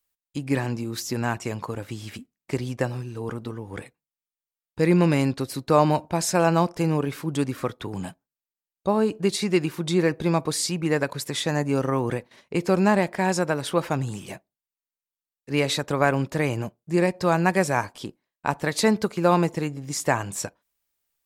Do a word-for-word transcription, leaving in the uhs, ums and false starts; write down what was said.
I grandi ustionati ancora vivi gridano il loro dolore. Per il momento Tsutomu passa la notte in un rifugio di fortuna. Poi decide di fuggire il prima possibile da queste scene di orrore e tornare a casa dalla sua famiglia. Riesce a trovare un treno diretto a Nagasaki, a trecento chilometri di distanza,